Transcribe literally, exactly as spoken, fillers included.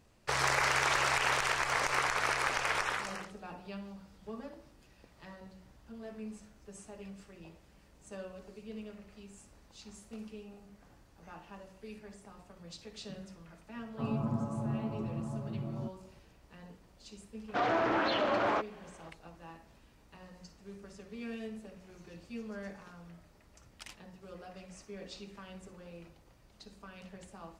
It's about a young woman, and Penglen means the setting free. So at the beginning of the piece, she's thinking about how to free herself from restrictions from her family, from society. There's so many rules, and she's thinking about how to free herself of that. And through perseverance and through good humor um, and through a loving spirit, she finds a way to find herself